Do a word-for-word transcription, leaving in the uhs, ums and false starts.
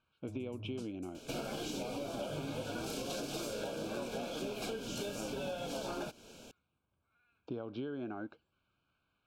of the Algerian oak. The Algerian oak